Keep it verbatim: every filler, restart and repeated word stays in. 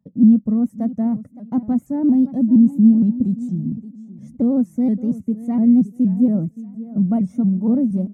Не просто так, а по самой объяснимой причине. Что с этой специальностью делать? В большом городе